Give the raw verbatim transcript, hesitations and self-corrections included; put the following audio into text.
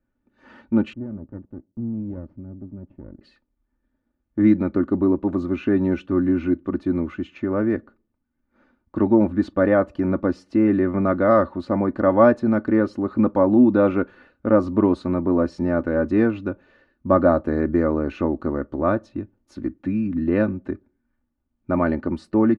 Но члены как-то неясно обозначались. Видно только было по возвышению, что лежит, протянувшись, человек. Кругом в беспорядке, на постели, в ногах, у самой кровати, на креслах, на полу даже разбросана была снятая одежда, богатое белое шелковое платье, цветы, ленты. На маленьком столике